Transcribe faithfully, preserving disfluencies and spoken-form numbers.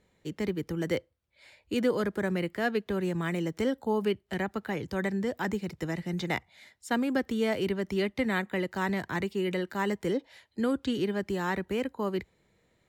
தெரிவித்துள்ளது. இது ஒருபுறம் இருக்க, விக்டோரியா மாநிலத்தில் கோவிட் இறப்புகள் தொடர்ந்து அதிகரித்து வருகின்றன. சமீபத்திய இருபத்தி எட்டு நாட்களுக்கான அறிக்கையிடல் காலத்தில் நூற்றி இருபத்தி ஆறு பேர் கோவிட்